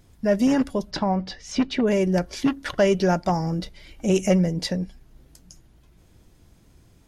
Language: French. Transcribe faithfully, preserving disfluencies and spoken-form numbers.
La ville importante située le plus près de la bande est Edmonton.